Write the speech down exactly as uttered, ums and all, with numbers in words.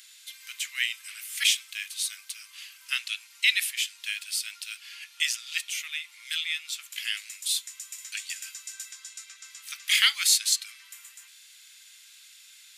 between an efficient data center and an inefficient data center is literally millions of pounds a year. The power system